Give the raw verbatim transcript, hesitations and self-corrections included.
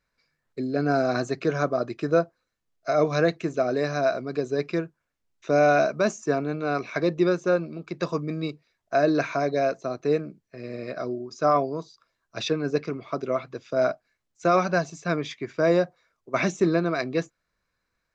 اللي انا هذاكرها بعد كده، او هركز عليها اما اجي اذاكر. فبس يعني انا الحاجات دي مثلا ممكن تاخد مني اقل حاجه ساعتين آه، او ساعه ونص عشان اذاكر محاضره واحده. فساعه واحده حاسسها مش كفايه، وبحس ان انا ما انجزت